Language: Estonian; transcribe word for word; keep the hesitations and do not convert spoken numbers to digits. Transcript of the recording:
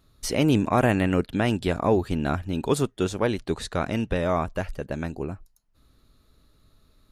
enim arenenud mängija auhinna ning osutus valituks ka N B A tähtede mängule.